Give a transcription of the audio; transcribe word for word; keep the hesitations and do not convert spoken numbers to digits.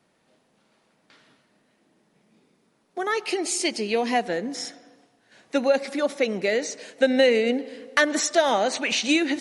When I consider your heavens, the work of your fingers, the moon and the stars which you have